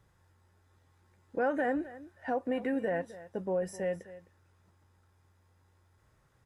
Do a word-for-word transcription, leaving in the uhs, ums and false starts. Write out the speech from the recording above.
"Well then, help me do that," the boy said.